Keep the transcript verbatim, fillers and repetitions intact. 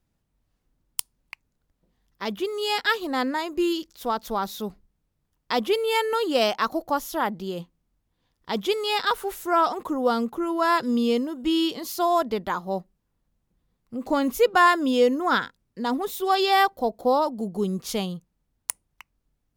Adwenneɛ ahenanan bi toatoa so. Adwenneɛ no yɛ akokɔsradeɛ. Adwenneɛ afoforɔ nkuruwa nkuruwa mmienu bi nso deda hɔ. Nkontiba mmienu a n'ahosuo yɛ kɔkɔɔ gugu nkyɛn.